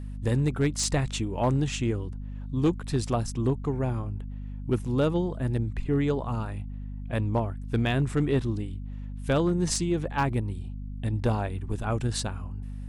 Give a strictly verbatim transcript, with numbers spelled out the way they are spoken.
Then the great statue on the shield looked his last look around with level and imperial eye, and Mark, the man from Italy, fell in the sea of agony and died without a sound.